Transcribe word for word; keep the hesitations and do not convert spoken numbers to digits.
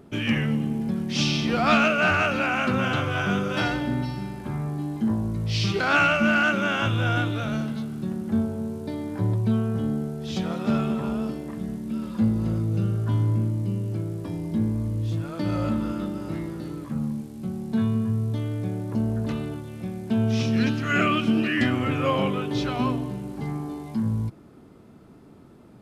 You sha-la-la-la-la-la, sha-la-la-la-la, sha-la-la-la-la, sha-la-la-la-la. She thrills me with all her charm.